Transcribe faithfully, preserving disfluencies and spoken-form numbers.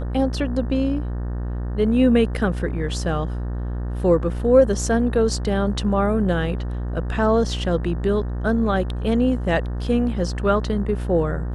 answered the bee. "Then you may comfort yourself, for before the sun goes down tomorrow night, a palace shall be built unlike any that king has dwelt in before.